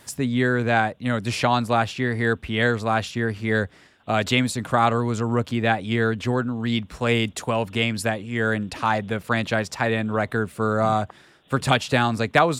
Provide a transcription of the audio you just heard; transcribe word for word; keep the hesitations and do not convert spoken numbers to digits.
It's the year that, you know, Deshaun's last year here, Pierre's last year here. Uh, Jamison Crowder was a rookie that year. Jordan Reed played twelve games that year and tied the franchise tight end record for uh, for touchdowns. Like that was